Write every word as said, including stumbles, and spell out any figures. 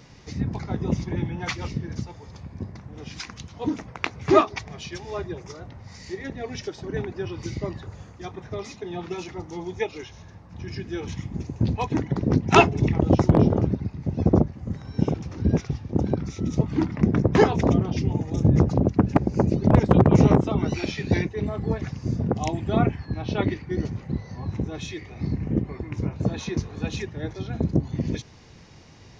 Ты походил, меня держишь перед собой. Оп. Да. Вообще молодец, да? Передняя ручка все время держит дистанцию. Я подхожу, ты меня даже как бы удерживаешь. Чуть-чуть держишь. Оп. А. Хорошо, еще. Оп. Хорошо, молодец. Теперь тут уже от самой защиты этой ногой, а удар на шаге вперед. Вот, защита. Защита, защита, это же.